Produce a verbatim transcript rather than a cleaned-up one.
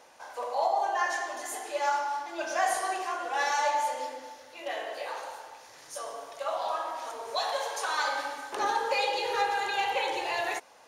For all the magic will disappear, and your dress will become rags, and you know the deal. So go on, have a wonderful time. Oh, thank you, Harmonia. Thank you ever so much.